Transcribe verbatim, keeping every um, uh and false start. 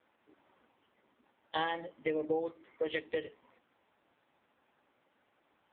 and they were both projected